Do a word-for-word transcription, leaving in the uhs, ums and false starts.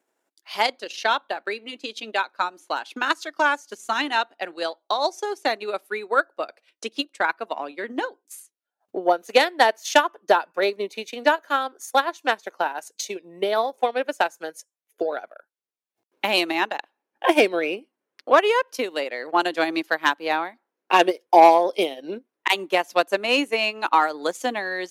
Head to shop.bravenewteaching.com slash masterclass to sign up, and we'll also send you a free workbook to keep track of all your notes. Once again, that's shop.bravenewteaching.com slash masterclass to nail formative assessments forever. Hey, Amanda. Hey, Marie. What are you up to later? Want to join me for happy hour? I'm all in. And guess what's amazing? Our listeners